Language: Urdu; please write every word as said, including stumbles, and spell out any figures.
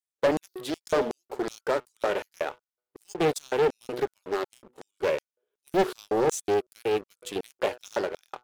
پنڈت جی کا منہ کھلا کا کھلا رہ گیا. وہ بیچارے منتر پڑھنا بھی بھول گئے. انہیں خاموش دیکھ کر ایک بچی نے کہکا لگایا.